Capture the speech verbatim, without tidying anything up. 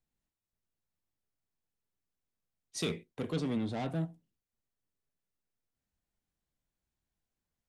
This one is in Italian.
Sì, per cosa viene usata?